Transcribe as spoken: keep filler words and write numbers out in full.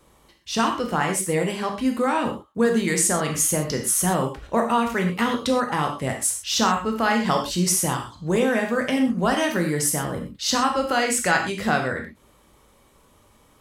Shopify is there to help you grow. Whether you're selling scented soap or offering outdoor outfits, Shopify helps you sell. Wherever and whatever you're selling, Shopify's got you covered.